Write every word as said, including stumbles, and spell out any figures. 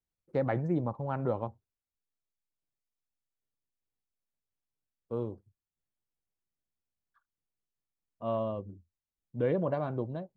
Cái bánh gì mà không ăn được không? Ừ. ờ, Đấy là một đáp án đúng đấy.